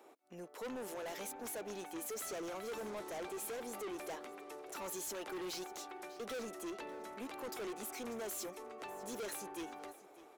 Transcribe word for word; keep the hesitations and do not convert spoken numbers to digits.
Nous promouvons la responsabilité sociale et environnementale des services de l'État. Transition écologique, égalité, lutte contre les discriminations, diversité.